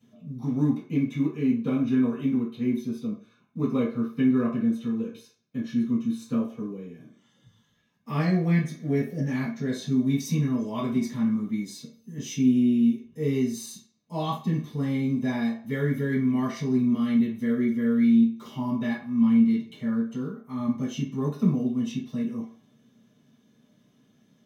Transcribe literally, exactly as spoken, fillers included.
group into a dungeon or into a cave system with like her finger up against her lips, and she's going to stealth her way in. I went with an actress who we've seen in a lot of these kind of movies. She is often playing that very, very martially minded, very, very combat-minded character. Um, but she broke the mold when she played... Oh.